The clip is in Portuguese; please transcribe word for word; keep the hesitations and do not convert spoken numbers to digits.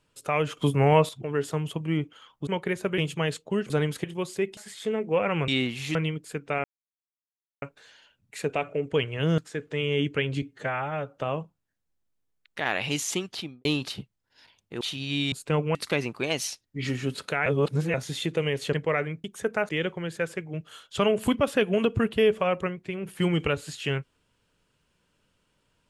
nostálgicos nossos, conversamos sobre os... Eu queria saber, gente, mais curto, os animes que é de você que tá assistindo agora, mano. E o anime que você tá que você tá acompanhando, que você tem aí pra indicar e tal. Cara, recentemente eu assisti Você tem alguma Jujutsu Kaisen, conhece? Jujutsu Kaisen? Eu assisti também, assisti a temporada em que você tá inteira, comecei a segunda. Só não fui pra segunda porque falaram pra mim que tem um filme pra assistir antes.